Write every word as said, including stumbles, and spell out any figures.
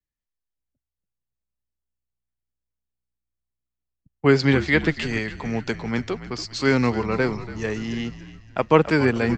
Pues mira, fíjate que, como te comento, pues soy de Nuevo Laredo, y ahí, aparte de la